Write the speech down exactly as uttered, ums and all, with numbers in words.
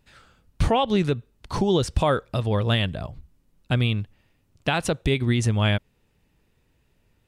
probably the coolest part of Orlando. I mean, that's a big reason why I'm